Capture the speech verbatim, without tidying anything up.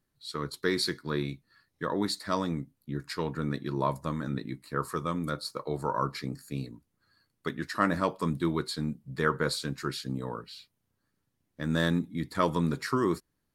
So it's basically, you're always telling your children that you love them and that you care for them. That's the overarching theme. But you're trying to help them do what's in their best interest and yours. And then you tell them the truth.